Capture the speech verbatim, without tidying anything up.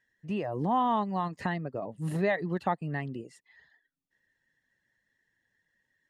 Dia, long, long time ago. Very, we're talking nineties.